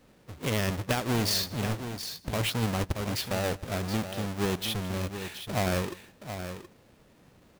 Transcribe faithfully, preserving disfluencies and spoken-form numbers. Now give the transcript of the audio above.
And that was, you know, was partially my party's fault. Uh, Newt Gingrich and the uh, uh,